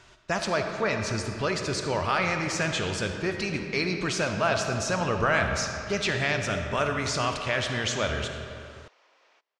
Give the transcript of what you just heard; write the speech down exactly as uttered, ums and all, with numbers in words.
That's why Quince is the place to score high-end essentials at fifty to eighty percent less than similar brands. Get your hands on buttery soft cashmere sweaters,